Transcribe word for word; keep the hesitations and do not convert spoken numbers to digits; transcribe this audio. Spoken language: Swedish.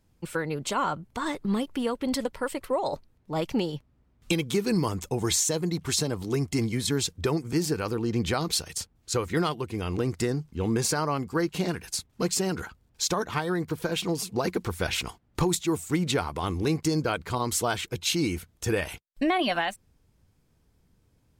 for a new job, but might be open to the perfect role, like me. In a given month, over seventy percent of LinkedIn users don't visit other leading job sites. So if you're not looking on LinkedIn, you'll miss out on great candidates like Sandra. Start hiring professionals like a professional. Post your free job on linkedin dot com slash achieve today. Many of us